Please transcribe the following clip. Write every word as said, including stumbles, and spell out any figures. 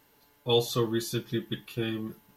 Also recently became